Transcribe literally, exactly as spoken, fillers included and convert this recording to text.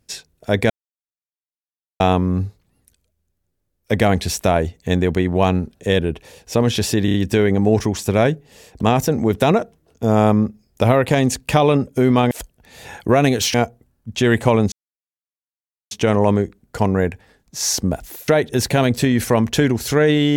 are going, um, are going to stay, and there'll be one added. Someone's just said, are you doing Immortals today? Martin, we've done it. Um, the Hurricanes, Cullen, Umang, running at uh, Jerry Collins, Jonah Lomu, Conrad Smith. Straight is coming to you from two till three.